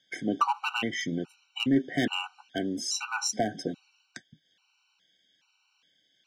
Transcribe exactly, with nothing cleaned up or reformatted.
from a combination of Jimmy Penney and Silas Staton.